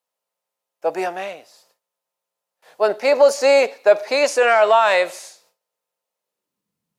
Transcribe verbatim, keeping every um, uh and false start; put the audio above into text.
They'll be amazed. When people see the peace in our lives,